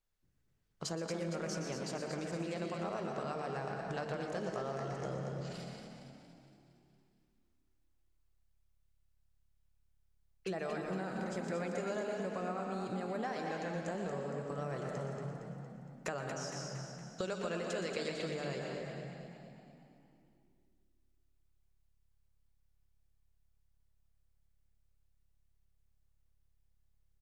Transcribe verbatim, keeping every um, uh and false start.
O sea, lo que ellos no recibían, o sea, lo que mi familia no pagaba, lo pagaba la, la otra mitad, lo pagaba el Estado. Claro, una, por ejemplo, veinte dólares lo pagaba mi, mi abuela y la otra mitad lo, lo pagaba el Estado. Cada mes. Solo por el hecho de que yo estudiara ahí.